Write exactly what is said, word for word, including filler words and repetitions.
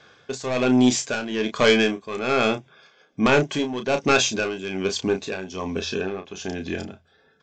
مثلا الان نیستن یعنی کاری نمیکنن، من توی این مدت نشیدم اینجا اینوستمنتی انجام بشه. نه تو شنیدی یا نه؟